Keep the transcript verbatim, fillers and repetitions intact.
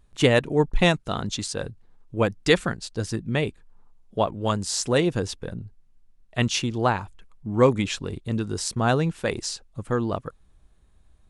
Jed or Panthon, she said. What difference does it make what one's slave has been? And she laughed roguishly into the smiling face of her lover.